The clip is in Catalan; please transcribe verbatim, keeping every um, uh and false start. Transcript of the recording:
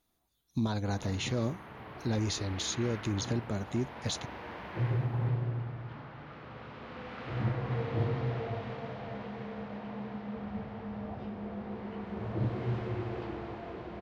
Malgrat això, la dissensió dins del partit es